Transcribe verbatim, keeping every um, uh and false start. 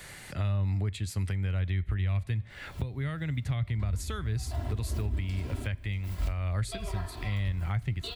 um, which is something that I do pretty often. But we are going to be talking about a service that'll still be affecting uh, our citizens, and I think it's